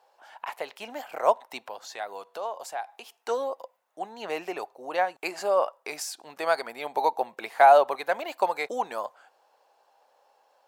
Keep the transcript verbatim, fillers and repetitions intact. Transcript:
Hasta el Quilmes Rock, tipo, se agotó. O sea, es todo un nivel de locura. Eso es un tema que me tiene un poco complejado, porque también es como que uno